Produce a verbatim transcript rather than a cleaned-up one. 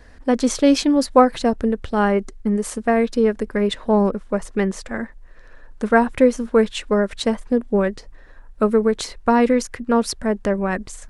Legislation was worked up and applied in the severity of the Great Hall of Westminster, the rafters of which were of chestnut wood, over which spiders could not spread their webs.